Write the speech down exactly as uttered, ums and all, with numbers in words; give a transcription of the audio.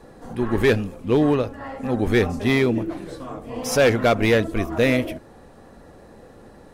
do governo Lula, no governo Dilma, Sérgio Gabriel presidente.